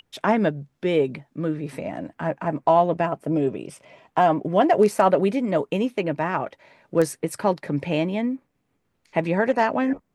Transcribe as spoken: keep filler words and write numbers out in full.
I'm a big movie fan. I, I'm all about the movies. Um, one that we saw that we didn't know anything about was it's called Companion. Have you heard of that one?